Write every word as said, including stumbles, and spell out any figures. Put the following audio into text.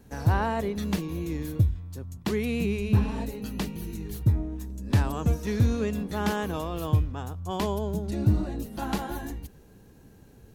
Now I didn't need you to breathe. I didn't need you. Now I'm doing fine all on my own. Doing fine.